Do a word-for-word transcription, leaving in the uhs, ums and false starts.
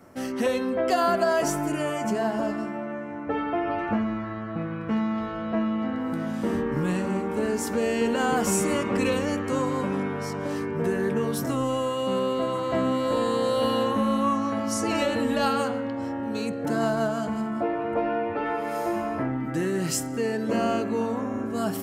En cada estrella me desvela secretos de los dos, y en la mitad de este lago vacío